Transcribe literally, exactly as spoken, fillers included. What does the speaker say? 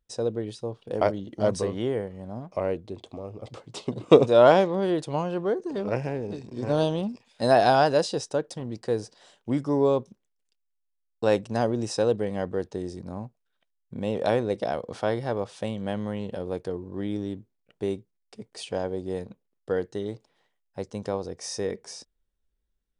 Celebrate yourself I, every I, once a bro. year, you know? All right, then tomorrow's my birthday, bro. All right, bro. Tomorrow's your birthday. Bro. Right, you know right. what I mean? And I, I, that's just stuck to me because we grew up like not really celebrating our birthdays, you know? Maybe I like I, if I have a faint memory of like a really big extravagant birthday, I think I was like six.